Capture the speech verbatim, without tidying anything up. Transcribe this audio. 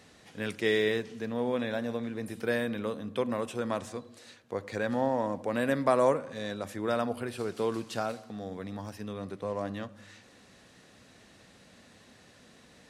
en el que, de nuevo, en el año dos mil veintitrés, en, el, en torno al ocho de marzo, pues queremos poner en valor eh, la figura de la mujer y, sobre todo, luchar, como venimos haciendo durante todos los años,